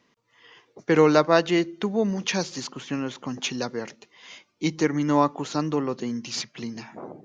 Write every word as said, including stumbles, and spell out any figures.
Pero Lavalle tuvo muchas discusiones con Chilavert y terminó acusándolo de indisciplina.